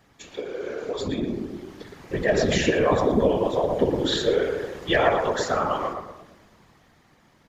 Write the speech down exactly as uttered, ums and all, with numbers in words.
hozni. Hogy ez is azt gondolom az autóbusz járatok számára